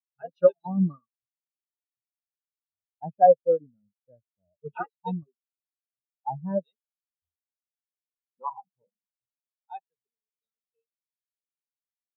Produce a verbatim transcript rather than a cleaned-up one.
That's your armor. I got thirty nine. That's that. What's your armor? I have.